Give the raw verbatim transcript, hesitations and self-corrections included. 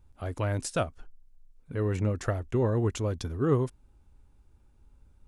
I glanced up. There was no trap door which led to the roof.